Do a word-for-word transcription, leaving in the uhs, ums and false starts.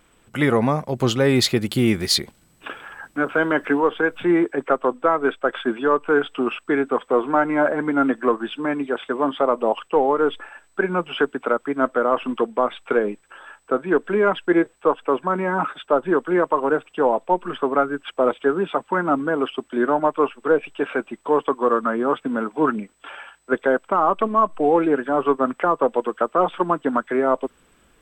πλήρωμα, όπως λέει η σχετική είδηση. Ναι, θα είμαι ακριβώς έτσι. Εκατοντάδες ταξιδιώτες του Spirit of Tasmania έμειναν εγκλωβισμένοι για σχεδόν σαράντα οκτώ ώρες πριν να τους επιτραπεί να περάσουν το Bass Strait. Τα δύο πλοία, Spirit of Tasmania, στα δύο πλοία απαγορεύτηκε ο απόπλους το βράδυ της Παρασκευής, αφού ένα μέλος του πληρώματος βρέθηκε θετικό στον κορονοϊό στη Μελβούρνη. δεκαεπτά άτομα που όλοι εργάζονταν κάτω από το κατάστρωμα και μακριά από